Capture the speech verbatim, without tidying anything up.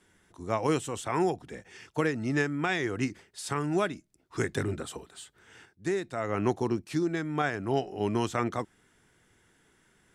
がおよそさんおくで、これにねんまえよりさんわり増えてるんだそうです。データが残るきゅうねんまえの農産価格